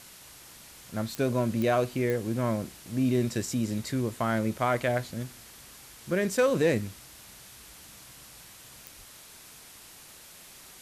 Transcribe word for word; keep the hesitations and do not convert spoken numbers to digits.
And I'm still going to be out here. We're going to lead into season two of Finally Podcasting. But until then,